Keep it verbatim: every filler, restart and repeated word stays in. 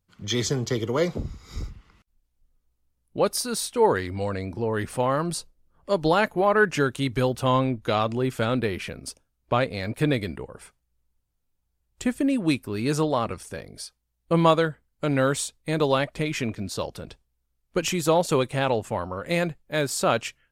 Jason, take it away. What's the story, Morning Glory Farms? A Blackwater Jerky Built on Godly Foundations by Anne Kniggendorf. Tiffany Weekly is a lot of things. A mother, a nurse, and a lactation consultant. But she's also a cattle farmer and, as such,